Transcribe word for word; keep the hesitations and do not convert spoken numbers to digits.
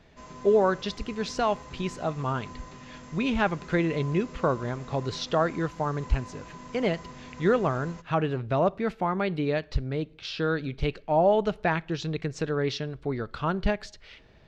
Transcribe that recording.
or just to give yourself peace of mind. We have created a new program called the Start Your Farm Intensive. In it, you'll learn how to develop your farm idea to make sure you take all the factors into consideration for your context